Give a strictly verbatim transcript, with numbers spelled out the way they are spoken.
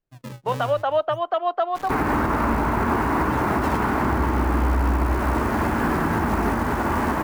Bota, bota, bota, bota, bota, bota.